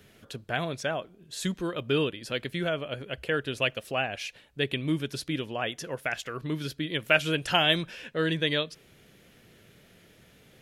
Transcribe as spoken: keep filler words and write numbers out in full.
to balance out super abilities. Like if you have a, a characters like the Flash, they can move at the speed of light or faster, move at the speed, you know, faster than time or anything else.